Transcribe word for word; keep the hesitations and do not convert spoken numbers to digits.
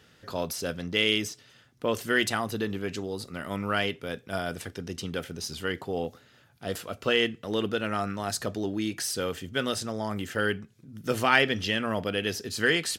called Seven Days. Both very talented individuals in their own right, but uh, the fact that they teamed up for this is very cool. I've, I've played a little bit on the last couple of weeks, so if you've been listening along, you've heard the vibe in general, but it is it's very